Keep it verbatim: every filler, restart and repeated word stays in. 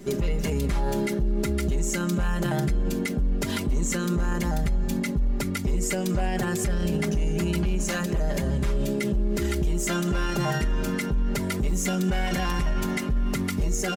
kin san bana kin san bana kin san bana san ki nisa da ni kin san bana kin san bana kin san